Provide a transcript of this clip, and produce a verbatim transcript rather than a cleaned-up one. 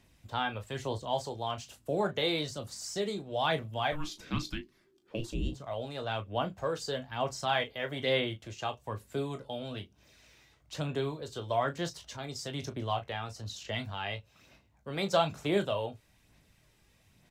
Time officials also launched four days of citywide virus testing. Households are only allowed one person outside every day to shop for food only. Chengdu is the largest Chinese city to be locked down since Shanghai. Remains unclear though